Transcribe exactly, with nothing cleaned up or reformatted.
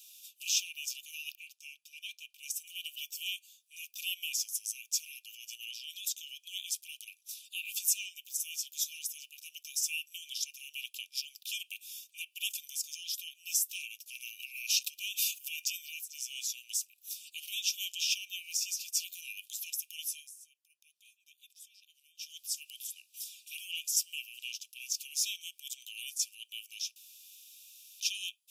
Решали аэропорта постановили в Литве на три месяца зайти Владимира Жириновского в одной из программ. Официальный представитель Государственного департамента Соединенных Штатов Америки Джон Кирби на брифинге сказал, что не ставит канал Russia Today в один ряд с независимыми СМИ, ограничивая вещание российских телеканалов. Государство борется с пропагандой и все же ограничивает свободу слова. О роли СМИ во внешней политике России мы будем говорить сегодня в нашем начале.